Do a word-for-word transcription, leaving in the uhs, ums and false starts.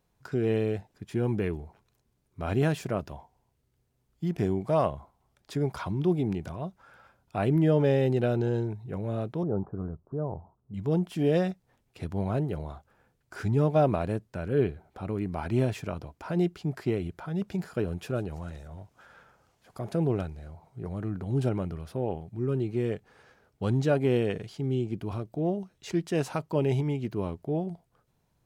그의 그 주연 배우 마리아 슈라더, 이 배우가 지금 감독입니다. I'm Your Man이라는 영화도 연출을 했고요. 이번 주에 개봉한 영화 그녀가 말했다를 바로 이 마리아 슈라더, 파니 핑크의 이 파니 핑크가 연출한 영화예요. 저 깜짝 놀랐네요. 영화를 너무 잘 만들어서, 물론 이게 원작의 힘이기도 하고 실제 사건의 힘이기도 하고